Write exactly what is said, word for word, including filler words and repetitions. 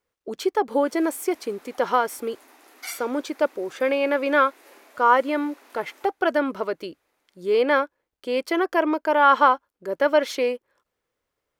उचितभोजनस्य चिन्तितः अस्मि, समुचितपोषणेन विना कार्यं कष्टप्रदं भवति, येन केचन कर्मकराः गतवर्षे